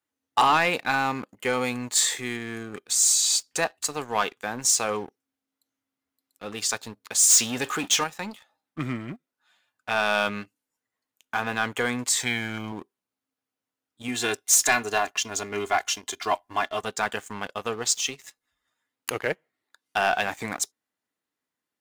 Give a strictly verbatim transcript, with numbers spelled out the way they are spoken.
I am going to step to the right then, so at least I can see the creature, I think. Mm-hmm. Um, and then I'm going to use a standard action as a move action to drop my other dagger from my other wrist sheath. Okay. Uh, and I think that's